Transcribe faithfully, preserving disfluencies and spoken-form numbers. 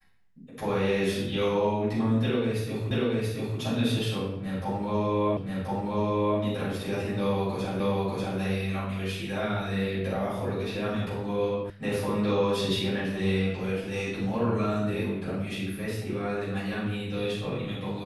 Pues yo últimamente lo que estoy, escu- lo que estoy escuchando es eso. Me lo pongo, me lo pongo mientras estoy haciendo cosas, do- cosas de la universidad, del trabajo, lo que sea. Me pongo de fondo sesiones de, pues, de Tomorrowland, de Ultra Music Festival, de Miami y todo eso. Y me pongo